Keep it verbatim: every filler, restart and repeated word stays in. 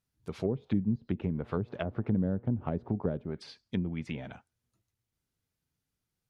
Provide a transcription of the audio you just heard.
The four students became the first African American high school graduates in Louisiana.